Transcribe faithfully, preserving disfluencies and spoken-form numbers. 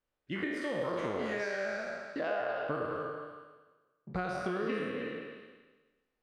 You can still virtualize. Yeah. Yeah. For pass through.